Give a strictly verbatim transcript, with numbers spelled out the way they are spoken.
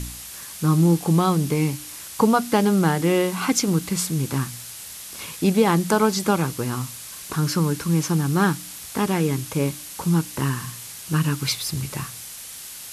너무 고마운데 고맙다는 말을 하지 못했습니다. 입이 안 떨어지더라고요. 방송을 통해서나마 딸아이한테 고맙다 말하고 싶습니다.